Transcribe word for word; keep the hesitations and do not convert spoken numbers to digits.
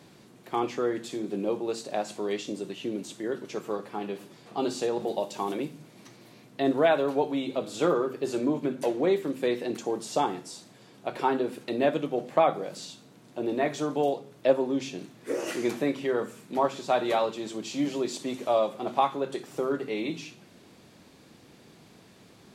contrary to the noblest aspirations of the human spirit, which are for a kind of unassailable autonomy. And rather, what we observe is a movement away from faith and towards science, a kind of inevitable progress, an inexorable evolution. We can think here of Marxist ideologies which usually speak of an apocalyptic third age,